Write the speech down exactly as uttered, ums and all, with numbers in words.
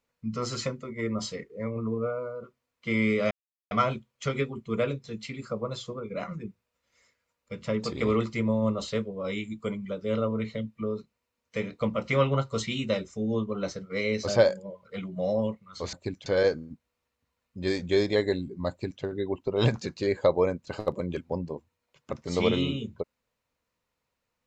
Entonces siento que, no sé, es un lugar que además el choque cultural entre Chile y Japón es súper grande, ¿cachai? Porque por Sí, último, no sé, pues ahí con Inglaterra, por ejemplo, te- compartimos algunas cositas, el fútbol, la o cerveza, sea, como el humor, no o sé. sea que el tra- yo, yo diría que el- más que el choque cultural entre Chile y Japón, entre Japón y el mundo, partiendo por el, Sí,